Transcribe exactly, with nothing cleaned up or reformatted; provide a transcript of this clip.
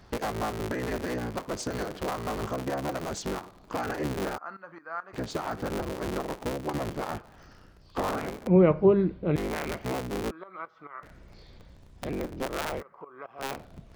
أمام بين يديها فقد سمعت، وأما من خلفها فلم أسمع. قال إلا أن في ذلك سعة له عند الركوب ومنفعة. قال هو يقول الإمام أحمد لم أسمع أن الدراع يكون لها